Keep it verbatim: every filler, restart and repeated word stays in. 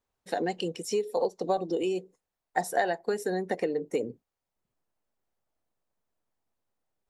في اماكن كتير، فقلت برضو ايه، اسالك. كويس ان انت كلمتني.